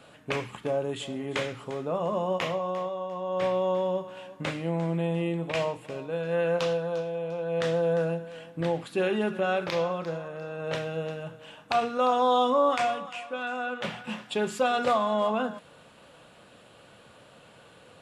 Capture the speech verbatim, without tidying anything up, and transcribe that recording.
دختر شیر خدا میون این قافله نقطه پرگاره. الله اکبر چه سلامت